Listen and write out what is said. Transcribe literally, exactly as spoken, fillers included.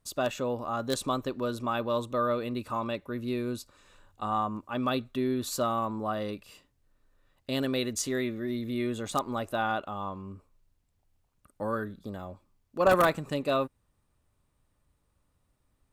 special. Uh, this month it was my Wellsboro indie comic reviews. Um, I might do some like animated series reviews or something like that. Um, or, you know, whatever I can think of.